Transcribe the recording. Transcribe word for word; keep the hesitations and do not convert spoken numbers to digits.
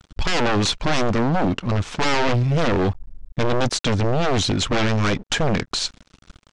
Apollo's playing the lute on a flowery hill in the midst of the Muses wearing light tunics.